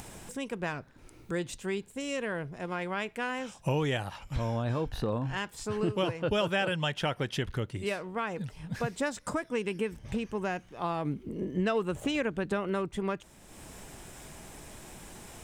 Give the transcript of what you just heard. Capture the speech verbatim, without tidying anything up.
Think about Bridge Street Theater. Am I right, guys? Oh, yeah. Oh, I hope so. Absolutely. well, well, that and my chocolate chip cookies. Yeah, right. But just quickly to give people that um, know the theater but don't know too much.